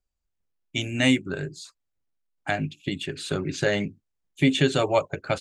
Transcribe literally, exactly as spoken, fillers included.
enablers and features. So we're saying features are what the customer